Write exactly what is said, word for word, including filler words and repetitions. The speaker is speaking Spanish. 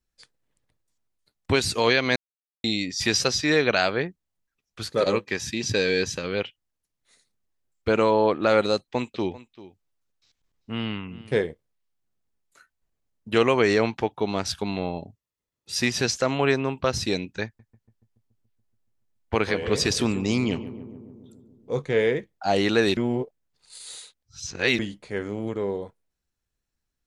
Pues obviamente, y si es así de grave, pues claro Claro. que sí, se debe saber. Pero la verdad, pon tú. mm, ¿Qué? yo lo veía un poco más como, si se está muriendo un paciente, por ejemplo, si es un niño, Ok. ahí le diría, Du... hey, Uy, qué duro.